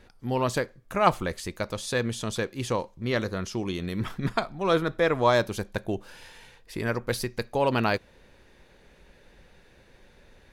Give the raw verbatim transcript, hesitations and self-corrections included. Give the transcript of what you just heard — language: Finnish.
mulla on se Graflexi, kato se, missä on se iso mieletön suljin, niin mä, mulla oli sellainen pervoajatus, että kun siinä rupesi sitten kolmen aikaa